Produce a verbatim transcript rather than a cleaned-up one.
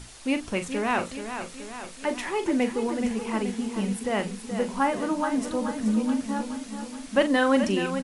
We had placed her out. I tried to make the woman take Hattie Hiki instead, the quiet little one who stole the communion cup. But no, indeed.